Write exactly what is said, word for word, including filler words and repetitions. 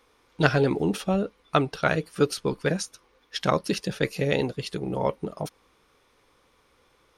Nach einem Unfall am Dreieck Würzburg West staut sich der Verkehr in Richtung Norden auf.